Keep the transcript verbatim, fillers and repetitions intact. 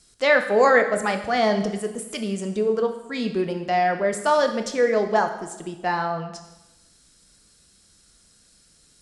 Therefore, it was my plan to visit the cities and do a little freebooting there, where solid material wealth is to be found.